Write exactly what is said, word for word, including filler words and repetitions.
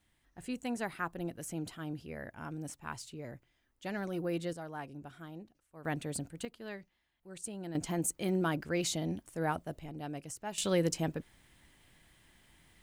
A few things are happening at the same time here um, in this past year. Generally, wages are lagging behind for renters in particular. We're seeing an intense in-migration throughout the pandemic, especially the Tampa